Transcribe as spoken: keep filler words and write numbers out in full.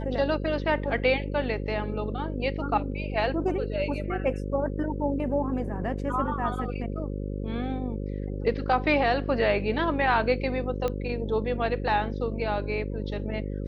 हाँ, अच्छे चलो फिर लगेंगे। उसे तो अटेंड कर लेते हैं हम लोग ना, ये तो हाँ, काफी क्योंकि हेल्पफुल हो देख जाएगी उसमें हमारे लिए। एक्सपर्ट लोग होंगे, वो हमें ज्यादा अच्छे से हाँ बता हाँ वही सकते हैं, तो हम्म, है ना। ये तो काफी हेल्प हो जाएगी ना हमें आगे के भी, मतलब कि जो भी हमारे प्लान्स होंगे आगे फ्यूचर में